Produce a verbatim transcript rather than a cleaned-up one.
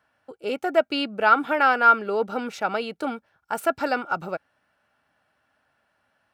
एतदपि ब्राह्मणानां लोभं शमयितुम् असफलम् अभवत्।